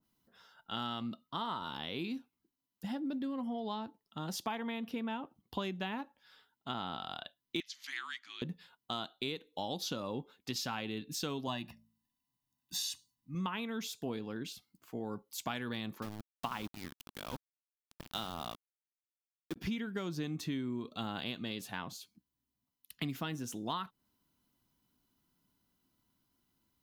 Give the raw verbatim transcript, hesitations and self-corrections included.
Um, I haven't been doing a whole lot. Uh, Spider-Man came out, played that. Uh, it's very good. Uh, it also decided, so like s- minor spoilers for Spider-Man from five years ago. Uh, Peter goes into uh, Aunt May's house and he finds this locked